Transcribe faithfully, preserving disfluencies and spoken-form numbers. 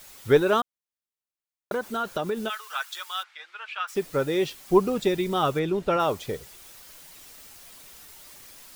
વેલરામ ભારતના તમિલનાડુ રાજ્યમાં કેન્દ્રશાસિત પ્રદેશ પુડુચેરીમાં આવેલું તળાવ છે.